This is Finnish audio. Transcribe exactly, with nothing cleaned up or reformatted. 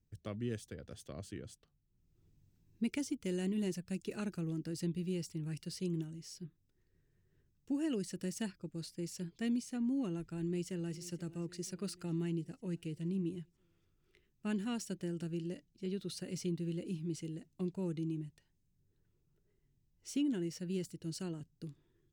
että viestejä tästä asiasta. Me käsitellään yleensä kaikki arkaluontoisempi viestinvaihto Signalissa. Puheluissa tai sähköposteissa tai missään muuallakaan me ei sellaisissa tapauksissa koskaan mainita oikeita nimiä, vaan haastateltaville ja jutussa esiintyville ihmisille on koodinimet. Signalissa viestit on salattu,